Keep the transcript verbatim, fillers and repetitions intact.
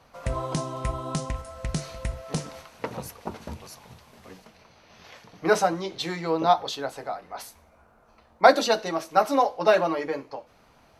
皆さんに重要なお知らせがあります。毎年やっています夏のお台場のイベント、